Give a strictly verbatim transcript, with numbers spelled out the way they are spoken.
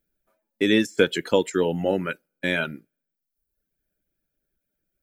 it is such a cultural moment. And